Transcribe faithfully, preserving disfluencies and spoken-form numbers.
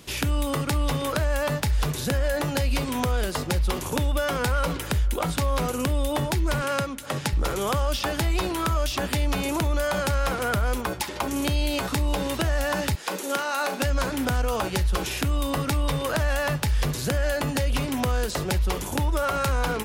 شروع زندگی ما اسم تو خوبم با تو آرومم من عاشق این عاشقی میمونم میکوبه قلب من برای تو شروع زندگی ما اسم تو خوبم